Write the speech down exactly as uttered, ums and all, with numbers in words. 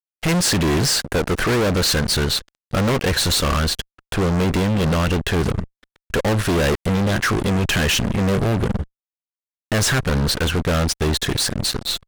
Hence it is that the three other senses are not exercised to a medium united to them, to obviate any natural immutation in their organ, as happens as regards these two senses.